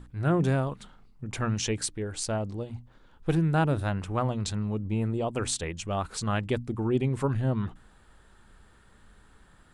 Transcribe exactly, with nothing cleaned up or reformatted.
"No doubt," returned Shakespeare sadly. "But in that event, Wellington would be in the other stage box, and I'd get the greeting from him."